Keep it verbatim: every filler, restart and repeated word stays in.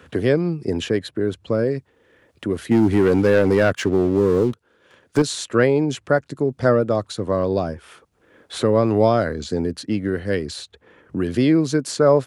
To him, in Shakespeare's play, to a few here and there in the actual world, this strange practical paradox of our life, so unwise in its eager haste, reveals itself